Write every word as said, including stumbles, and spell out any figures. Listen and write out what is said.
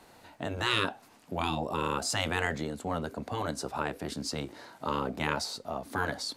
And that, while uh, save energy, is one of the components of high-efficiency uh, gas uh, furnace.